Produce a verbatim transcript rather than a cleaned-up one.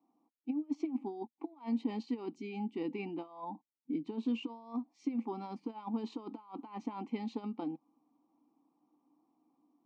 因为幸福不完全是由基因决定的哦，也就是说，幸福呢虽然会受到大象天生本能